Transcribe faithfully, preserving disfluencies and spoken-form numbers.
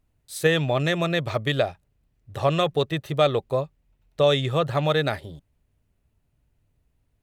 ସେ ମନେ ମନେ ଭାବିଲା, ଧନ ପୋତିଥିବା ଲୋକ, ତ ଇହଧାମରେ ନାହିଁ ।